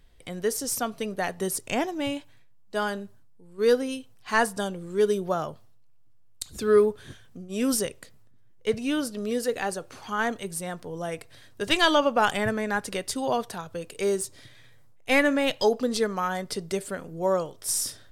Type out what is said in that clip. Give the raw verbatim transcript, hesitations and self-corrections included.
And this is something that this anime done really has done really well through music. It used music as a prime example. Like, the thing I love about anime, not to get too off topic, is anime opens your mind to different worlds.